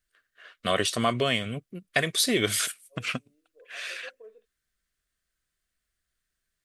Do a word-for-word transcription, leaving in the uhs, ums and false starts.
Na hora de tomar banho, não, era impossível.